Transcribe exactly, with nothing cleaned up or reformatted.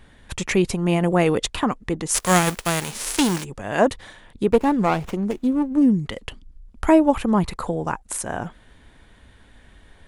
After treating me in a way which cannot be described by any seemly word, you began writing that you were wounded. Pray what am I to call that, sir?"